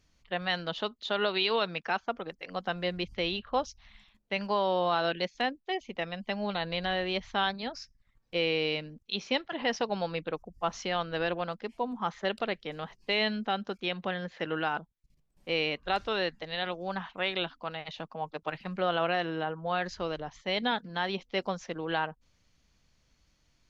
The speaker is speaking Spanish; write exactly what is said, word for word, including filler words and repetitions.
Tremendo. Yo, yo lo vivo en mi casa porque tengo también, viste, hijos. Tengo adolescentes y también tengo una nena de diez años. Eh, y siempre es eso como mi preocupación de ver, bueno, ¿qué podemos hacer para que no estén tanto tiempo en el celular? Eh, trato de tener algunas reglas con ellos, como que, por ejemplo, a la hora del almuerzo o de la cena, nadie esté con celular.